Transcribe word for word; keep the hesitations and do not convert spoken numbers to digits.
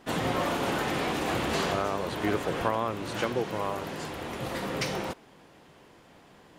Wow, those beautiful prawns, jumbo prawns.